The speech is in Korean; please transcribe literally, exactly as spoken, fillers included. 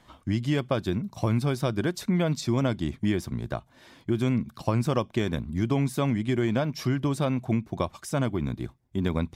위기에 빠진 건설사들의 측면 지원하기 위해서입니다. 요즘 건설업계에는 유동성 위기로 인한 줄도산 공포가 확산하고 있는데요. 이 내용은